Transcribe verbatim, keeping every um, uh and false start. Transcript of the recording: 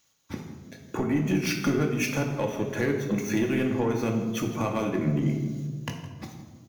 Politisch gehört die Stadt aus Hotels und Ferienhäusern zu Paralimni.